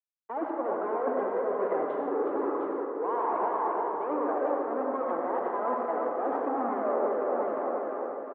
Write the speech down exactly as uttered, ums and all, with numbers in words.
As for the gold and silver and jewelry, why, they left Clinical and that house as dust in the mill.